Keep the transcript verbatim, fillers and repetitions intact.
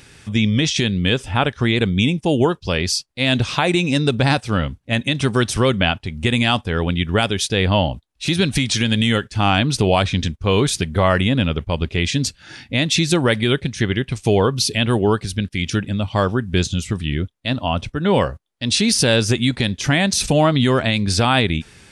The mission myth, how to create a meaningful workplace, and hiding in the bathroom, an introvert's roadmap to getting out there when you'd rather stay home. She's been featured in the New York Times, the Washington Post, the Guardian, and other publications, and she's a regular contributor to Forbes, and her work has been featured in the Harvard Business Review and Entrepreneur. And she says that you can transform your anxiety